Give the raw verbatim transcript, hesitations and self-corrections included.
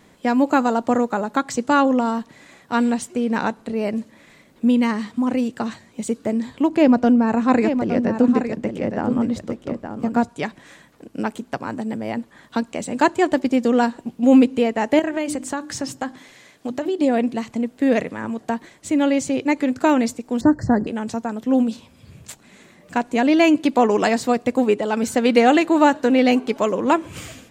Ja mukavalla porukalla kaksi Paulaa, Anna-Stiina, Adrien, minä, Marika ja sitten lukematon määrä harjoittelijoita ja tuntityöntekijöitä on onnistuttu. Ja Katja nakittamaan tänne meidän hankkeeseen. Katjalta piti tulla, mummit tietää, terveiset Saksasta, mutta video ei nyt lähtenyt pyörimään. Mutta siinä olisi näkynyt kauniisti, kun Saksaankin on satanut lumi. Katja oli lenkkipolulla, jos voitte kuvitella, missä video oli kuvattu, niin lenkkipolulla.